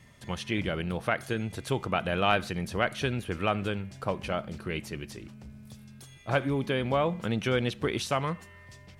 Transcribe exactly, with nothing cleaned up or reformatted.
to my studio in North Acton to talk about their lives and interactions with London, culture and creativity. I hope you're all doing well and enjoying this British summer.